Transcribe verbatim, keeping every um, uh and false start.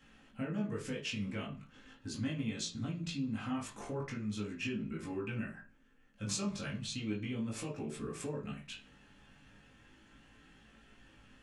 I remember fetching Gun as many as nineteen half-quarterns of gin before dinner, and sometimes he would be on the fuddle for a fortnight.